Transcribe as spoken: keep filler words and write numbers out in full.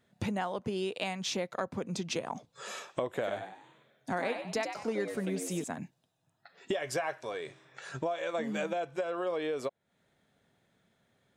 Penelope and Chick are put into jail. Okay. All right. Deck, Deck cleared, cleared for new season. Yeah, exactly. Like, like mm-hmm. that, that, that really is.